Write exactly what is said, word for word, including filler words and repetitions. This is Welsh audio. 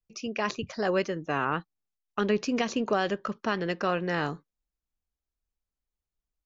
ti'n gallu clywed yn dda, ond wyt ti'n gallu gweld y cwpan yn y gornel?